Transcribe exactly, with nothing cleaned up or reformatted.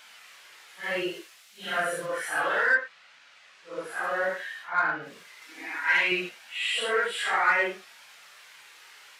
I, you know, as a bookseller, bookseller, um, I sort of tried